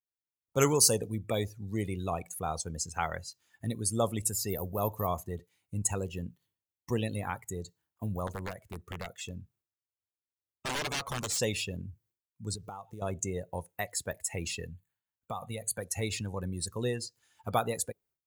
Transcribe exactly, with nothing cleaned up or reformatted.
But I will say that we both really liked Flowers for Missus Harris, and it was lovely to see a well-crafted, intelligent, brilliantly acted, and well-directed production. A lot of our conversation was about the idea of expectation, about the expectation of what a musical is, about the expectation